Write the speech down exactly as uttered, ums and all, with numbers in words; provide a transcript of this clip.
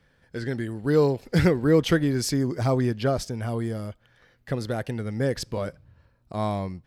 it's going to be real, real tricky to see how he adjusts and how he uh, comes back into the mix. But um,